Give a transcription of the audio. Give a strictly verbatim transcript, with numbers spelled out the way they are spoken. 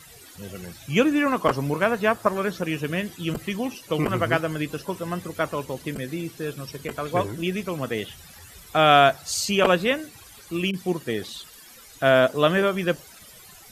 A més a més. Jo li diré una cosa, amb Morgades ja parlaré seriosament i amb Fígols, que alguna uh -huh. vegada m'ha dit, escolta, m'han trucat el que me dices, no sé què, tal qual, sí. li he dit el mateix. Uh, si a la gent li importés uh, la meva vida